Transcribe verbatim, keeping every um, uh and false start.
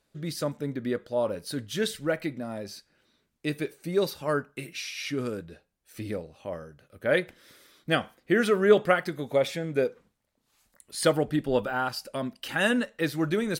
be something to be applauded. So just recognize if it feels hard, it should feel hard, okay? Now, here's a real practical question that several people have asked. Um, can, as we're doing this